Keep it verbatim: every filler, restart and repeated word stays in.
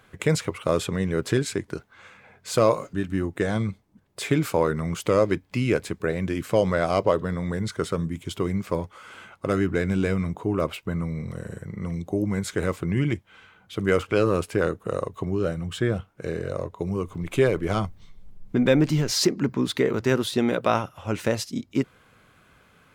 kendskabsgrad, som egentlig var tilsigtet, så vil vi jo gerne tilføje nogle større værdier til brandet i form af at arbejde med nogle mennesker, som vi kan stå inden for. Og der vil vi blandt andet lave nogle collabs med nogle, øh, nogle gode mennesker her for nylig, som vi også glæder os til at, at komme ud og annoncere øh, og komme ud og kommunikere, at vi har. Men hvad med de her simple budskaber, det her du siger med at bare holde fast i et?